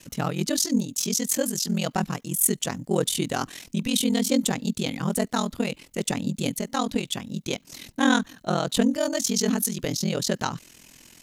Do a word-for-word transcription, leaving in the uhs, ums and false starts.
条，也就是你其实车子是没有办法一次转过去的，你必须呢先转一点，然后再倒退，再转一点，再倒退转一点。那呃纯哥呢，其实他自己本身有设导